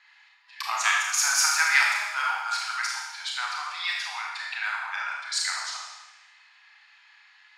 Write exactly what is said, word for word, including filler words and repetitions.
Alltså, så, så att jag vet inte om det skulle bli stort just, men jag tror vi tror tycker det är roligare än tyskarna.